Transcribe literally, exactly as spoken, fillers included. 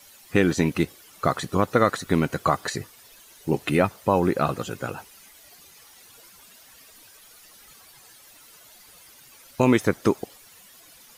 Helsinki kaksituhattakaksikymmentäkaksi. Lukija Pauli Aaltosetälä. Omistettu